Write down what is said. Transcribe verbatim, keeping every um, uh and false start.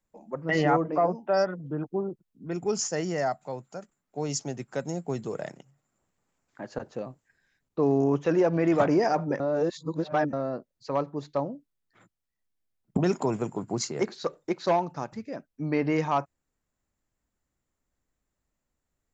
But मैं नहीं, sure नहीं आपका हूँ। उत्तर बिल्कुल बिल्कुल सही है। आपका उत्तर कोई इसमें दिक्कत नहीं है, कोई दो राय नहीं। अच्छा अच्छा, तो चलिए अब मेरी हाँ बारी है। अब मैं अ, इस इस बार अ, सवाल पूछता हूँ। बिल्कुल बिल्कुल पूछिए। एक सॉ- एक सॉन्ग था, ठीक है, मेरे हाथ